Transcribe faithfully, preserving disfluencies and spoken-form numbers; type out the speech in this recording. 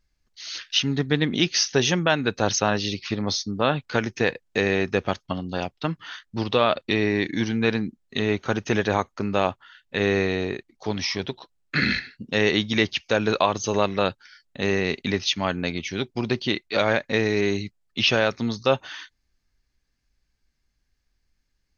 Şimdi benim ilk stajım ben de tersanecilik firmasında kalite e, departmanında yaptım. Burada e, ürünlerin e, kaliteleri hakkında e, konuşuyorduk. E, ilgili ekiplerle arızalarla e, iletişim haline geçiyorduk. Buradaki e, e, iş hayatımızda